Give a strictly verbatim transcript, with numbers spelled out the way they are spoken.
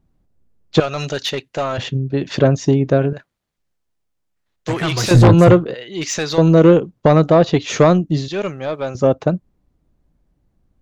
Canım da çekti ha, şimdi bir Fransa'ya giderdi. Bu Hakan ilk sezonları ilk sezonları bana daha çekti. Şu an izliyorum ya ben zaten.